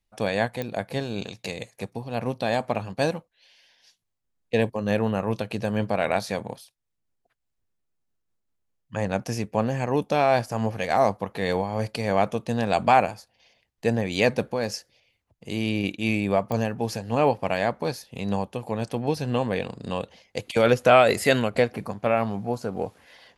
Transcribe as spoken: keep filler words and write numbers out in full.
allá, aquel, aquel el que, que puso la ruta allá para San Pedro, quiere poner una ruta aquí también para Gracia, vos. Imagínate, si pones a ruta, estamos fregados, porque vos sabés que ese vato tiene las varas, tiene billete, pues, y, y va a poner buses nuevos para allá, pues, y nosotros con estos buses, no, hombre, yo no, no- es que yo le estaba diciendo a aquel que compráramos buses, vos,